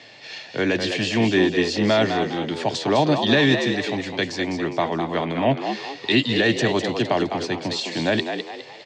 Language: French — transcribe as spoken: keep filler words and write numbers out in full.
euh, la diffusion des, des images de, de force l'ordre. Il avait été défendu par exemple par le gouvernement et il a été retoqué par le Conseil constitutionnel.